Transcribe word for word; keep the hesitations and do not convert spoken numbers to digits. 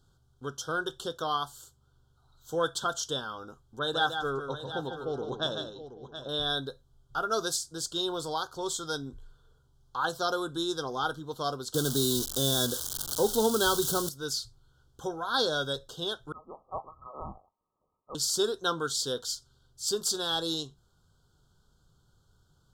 returned a kickoff for a touchdown right, right after, after Oklahoma right pulled away. away. And I don't know, this this game was a lot closer than I thought it would be, than a lot of people thought it was going to be. And Oklahoma now becomes this pariah that can't They sit at number six. Cincinnati